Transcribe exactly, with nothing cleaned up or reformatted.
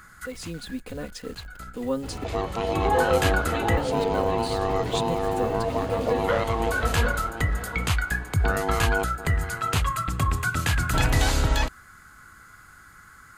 They seem to be connected. The one to the person's pulse, which Nick thought he had.